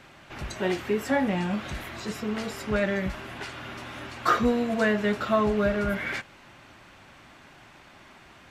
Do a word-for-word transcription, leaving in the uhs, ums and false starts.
but it fits her now. It's just a little sweater, cool weather, cold weather.